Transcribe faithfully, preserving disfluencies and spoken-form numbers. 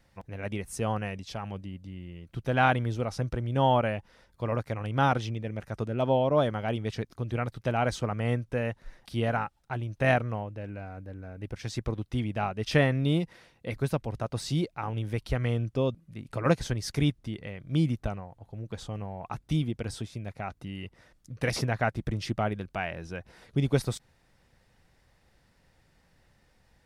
nella direzione, diciamo, di, di tutelare in misura sempre minore coloro che erano ai margini del mercato del lavoro e magari invece continuare a tutelare solamente chi era all'interno del, del, dei processi produttivi da decenni, e questo ha portato sì a un invecchiamento di coloro che sono iscritti e militano o comunque sono attivi presso i sindacati, i tre sindacati principali del paese. Quindi questo